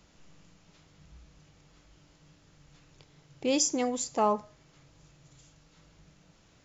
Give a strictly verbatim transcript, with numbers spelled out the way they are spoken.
песня устал